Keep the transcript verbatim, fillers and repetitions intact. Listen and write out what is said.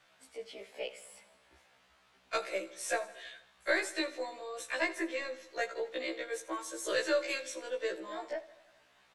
stitch your face. Okay, so first and foremost, I like to give like open-ended responses, so it's okay if it's a little bit long.